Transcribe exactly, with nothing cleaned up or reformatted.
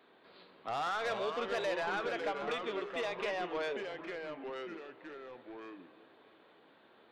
ആകെ മൂത്രിച്ചല്ലേ രാവിലെ കംപ്ലീറ്റ് വൃത്തിയാക്കിയാ ഞാൻ പോയത്.